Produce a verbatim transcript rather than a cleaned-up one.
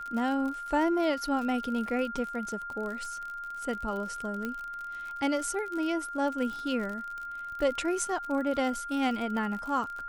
"No, five minutes won't make any great difference, of course," said Paula slowly. "And it certainly is lovely here, but Teresa ordered us in at nine o'clock.